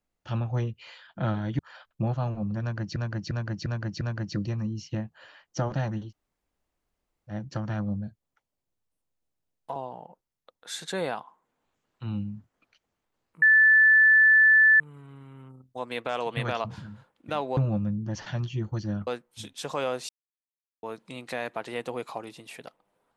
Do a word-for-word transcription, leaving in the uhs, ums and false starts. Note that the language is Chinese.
他们会呃用模仿我们的那个就那个就那个就那个就那个酒店的一些招待的一来招待我们。哦，是这样。嗯，嗯，我明白了，我因明白了。为平常对那我用我们的餐具或者之之后要，我应该把这些都会考虑进去的。